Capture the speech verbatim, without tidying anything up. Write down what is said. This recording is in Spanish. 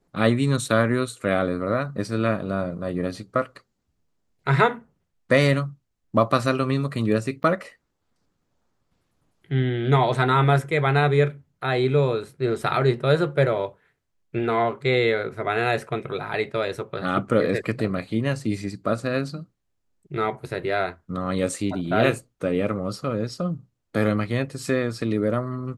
Hay dinosaurios reales, ¿verdad? Esa es la, la, la Jurassic Park. Ajá. Pero va a pasar lo mismo que en Jurassic Park. Mm, no, o sea, nada más que van a ver ahí los dinosaurios y todo eso, pero no que se van a descontrolar y todo eso, pues Ah, pero porque es que te sería- imaginas, y si pasa eso, no, pues sería no, ya sí iría, fatal. estaría hermoso eso. Pero imagínate, se, se libera un